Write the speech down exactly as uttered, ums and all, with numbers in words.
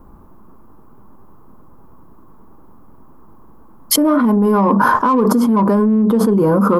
现在还没有啊，我之前有跟就是联合